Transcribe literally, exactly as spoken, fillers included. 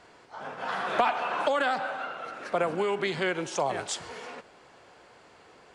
But, order, but it will be heard in silence. Yeah.